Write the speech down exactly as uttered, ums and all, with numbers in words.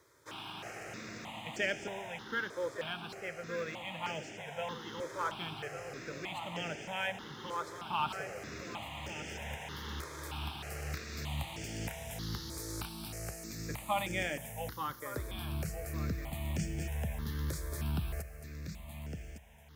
It's absolutely critical to have this capability in-house to develop the Opac engine with the least amount of time and cost possible. The cutting-edge Opac engine.